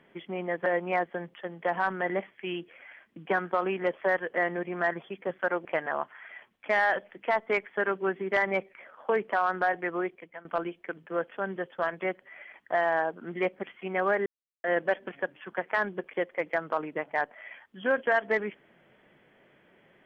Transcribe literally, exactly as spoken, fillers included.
ژنەی نەزانیازن چەندەها مەلەفی گەندەڵی لەسەر نووری مالکی کە سەر بکەنەوە کە کاتێک سەرۆکوەزیرانێک خۆی تاوانبار بێ بۆی کە گەندەڵی کردووە چۆن دەتوانرێت لێپرسینەوە بەرپرسە بچووکەکان بکرێت کە گەندەڵی دەکات. زۆر جار دەبی